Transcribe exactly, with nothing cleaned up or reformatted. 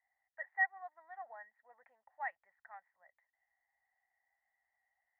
but several of the little ones were looking quite disconsolate.